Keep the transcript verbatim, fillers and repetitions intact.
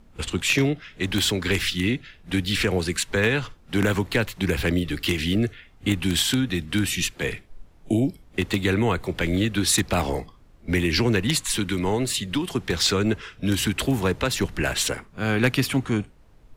L'instruction et de son greffier, de différents experts, de l'avocate de la famille de Kevin et de ceux des deux suspects. O est également accompagné de ses parents. Mais les journalistes se demandent si d'autres personnes ne se trouveraient pas sur place. Euh, la question que